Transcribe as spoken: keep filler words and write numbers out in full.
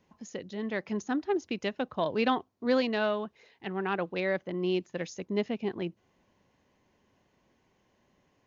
opposite gender can sometimes be difficult. We don't really know, and we're not aware of the needs that are significantly